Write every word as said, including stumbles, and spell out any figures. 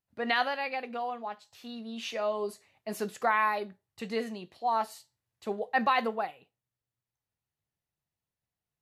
But now that I gotta go and watch T V shows and subscribe to Disney Plus to, and by the way,